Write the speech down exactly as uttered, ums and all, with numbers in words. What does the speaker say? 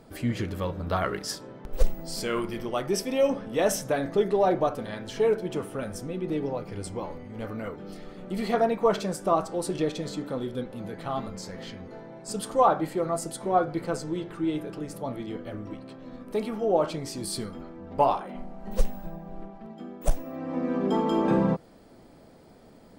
future development diaries. So, did you like this video? Yes? Then click the like button and share it with your friends, maybe they will like it as well, you never know. If you have any questions, thoughts or suggestions, you can leave them in the comment section. Subscribe if you're not subscribed, because we create at least one video every week. Thank you for watching, see you soon. Bye!